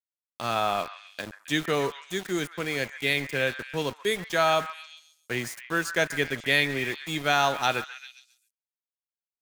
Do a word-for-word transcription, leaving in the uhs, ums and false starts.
Uh, and Dooku, Dooku is putting a gang to, to pull a big job, but he's first got to get the gang leader eval out of